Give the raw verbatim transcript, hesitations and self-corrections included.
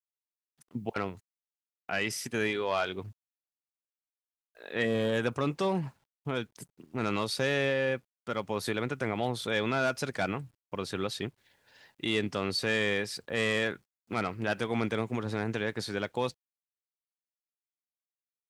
Bueno, ahí sí te digo algo. Eh, de pronto, eh, t- bueno, no sé, pero posiblemente tengamos eh, una edad cercana, por decirlo así. Y entonces, eh, bueno, ya te comenté en las conversaciones anteriores que soy de la costa.